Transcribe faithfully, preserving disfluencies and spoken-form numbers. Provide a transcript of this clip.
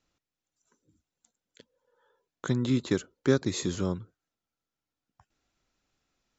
кондитер пятый сезон